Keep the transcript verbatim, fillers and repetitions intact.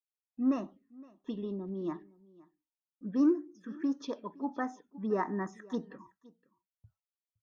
Ne, filino mia, vin sufiĉe okupas via naskito.